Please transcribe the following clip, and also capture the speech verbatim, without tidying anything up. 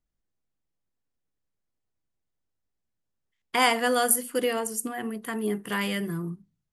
É, Velozes e Furiosos não é muito a minha praia, não.